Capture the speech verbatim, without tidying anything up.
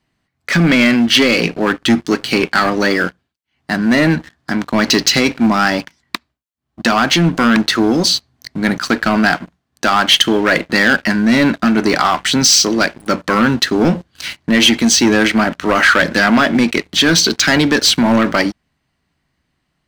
Command J, or duplicate our layer. And then I'm going to take my dodge and burn tools. I'm going to click on that dodge tool right there, and then under the options select the burn tool, and as you can see there's my brush right there. I might make it just a tiny bit smaller by